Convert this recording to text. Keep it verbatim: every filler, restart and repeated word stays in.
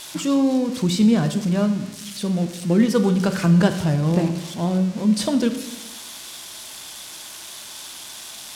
주 도심이 아주 그냥 좀 뭐 멀리서 보니까 강 같아요. 네. 어, 엄청들